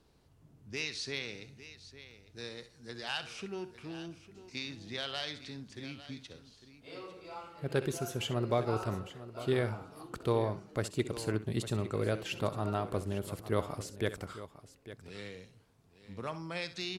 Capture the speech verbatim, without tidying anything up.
They say the, that the absolute truth is realized in three features. Это описывается в Шримад Бхагаватам. Те, кто постиг абсолютную истину, говорят, что она познается в трех аспектах. Брахмати